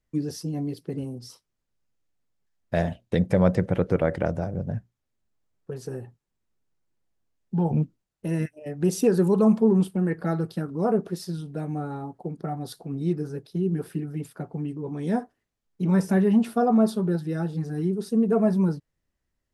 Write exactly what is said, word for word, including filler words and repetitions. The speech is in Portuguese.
Mas assim, a minha experiência. É, tem que ter uma temperatura agradável, né? Pois é. Bom, Hum. é, Bessias, eu vou dar um pulo no supermercado aqui agora. Eu preciso dar uma, comprar umas comidas aqui. Meu filho vem ficar comigo amanhã. E mais tarde a gente fala mais sobre as viagens aí. Você me dá mais umas